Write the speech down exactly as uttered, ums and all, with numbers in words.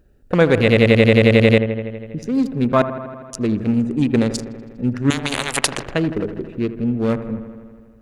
Come over here. He seized me by the sleeve in his eagerness and drew me over to the table at which he had been working.